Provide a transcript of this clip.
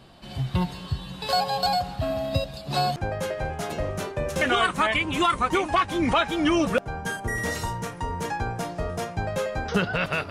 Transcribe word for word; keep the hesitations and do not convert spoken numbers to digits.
You are fucking, you are fucking, you fucking, fucking you.